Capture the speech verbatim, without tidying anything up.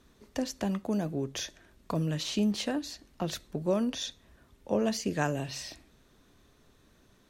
Insectes tan coneguts com les xinxes, els pugons o les cigales.